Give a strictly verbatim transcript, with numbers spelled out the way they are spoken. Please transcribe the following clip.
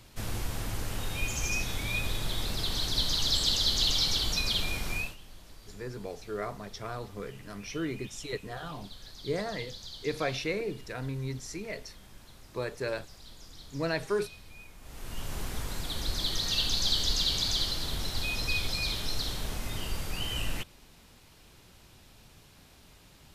Visible throughout my childhood. I'm sure you could see it now. Yeah, if I shaved, I mean, you'd see it. But uh, when I first...